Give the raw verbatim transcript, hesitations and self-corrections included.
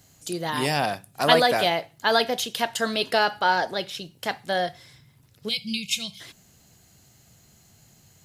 do that. Yeah, I like, I like that. it. I like that she kept her makeup, uh, like she kept the lip neutral.